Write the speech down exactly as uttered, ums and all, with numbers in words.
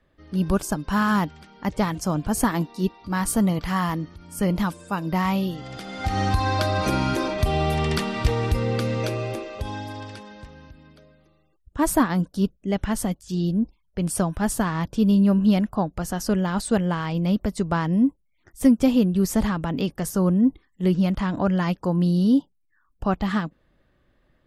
มีบทสัมภาษณ์อาจารย์สอนภาษาอังกฤษมาเสนอทานเชิญรับฟังได้ภาษาอังกฤษและภาษาจีนเป็นสองภาษาที่นิยมเรียนของประชาชนลาวส่วนหลายในปัจจุบันซึ่งจะเห็นอยู่สถาบันเอกชนหรือเรียนทางออนไลน์ก็มีพอถ้าหาก